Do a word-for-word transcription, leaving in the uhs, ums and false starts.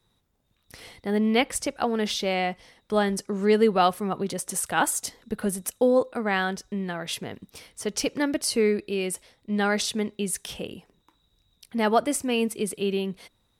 Now, the next tip I want to share blends really well from what we just discussed because it's all around nourishment. So tip number two is nourishment is key. Now, what this means is eating